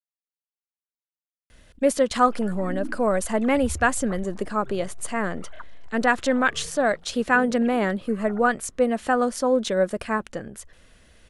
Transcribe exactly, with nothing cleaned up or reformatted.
Mister Tulkinghorn, of course, had many specimens of the copyist's hand, and after much search he found a man who had once been a fellow soldier of the captain's.